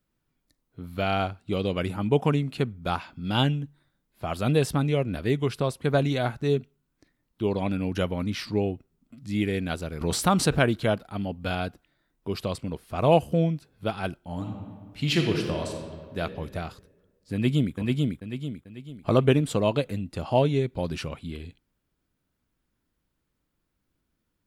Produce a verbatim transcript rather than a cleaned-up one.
و یادآوری هم بکنیم که بهمن فرزند اسفندیار نوه گشتاسپ که ولیعهد دوران نوجوانیش رو زیر نظر رستم سپری کرد، اما بعد گشتاسپ رو فرا خوند و الان پیش گشتاسپ در پایتخت زندگی می زندگی می زندگی می زندگی می. حالا بریم سراغ انتهای پادشاهی